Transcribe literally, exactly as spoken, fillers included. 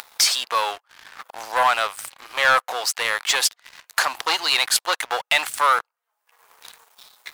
Tebow run of miracles there, just completely inexplicable. And for